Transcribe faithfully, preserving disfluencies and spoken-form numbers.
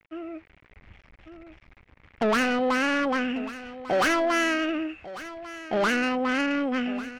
La la la la la la la la la.